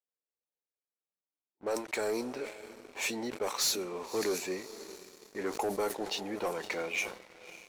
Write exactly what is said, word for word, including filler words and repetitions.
Mankind finit par se relever et le combat continue dans la cage.